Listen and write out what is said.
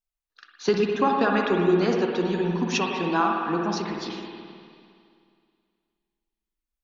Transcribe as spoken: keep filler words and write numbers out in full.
Cette victoire permet aux Lyonnaises d'obtenir une coupe championnat, le consécutif.